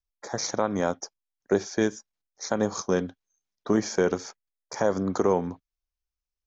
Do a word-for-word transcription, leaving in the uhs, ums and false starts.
Cellraniad, Ruffydd, Llanuwchlyn, Dwyffurf, Cefn Grwm.